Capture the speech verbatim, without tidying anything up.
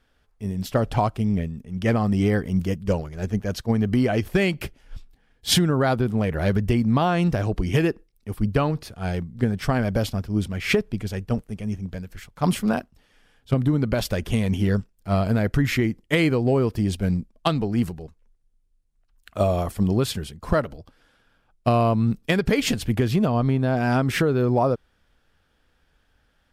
and, and start talking and, and get on the air and get going. And I think that's going to be, I think, sooner rather than later. I have a date in mind. I hope we hit it. If we don't, I'm going to try my best not to lose my shit because I don't think anything beneficial comes from that. So I'm doing the best I can here. Uh, and I appreciate, A, the loyalty has been unbelievable uh, from the listeners. Incredible. Um, and the patience because, you know, I mean, uh, I'm sure there are a lot of